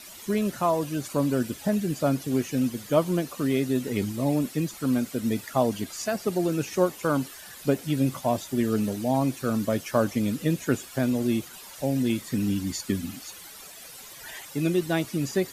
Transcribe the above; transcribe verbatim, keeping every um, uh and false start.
Freeing colleges from their dependence on tuition, the government created a loan instrument that made college accessible in the short term, but even costlier in the long term by charging an interest penalty only to needy students. In the mid nineteen sixties,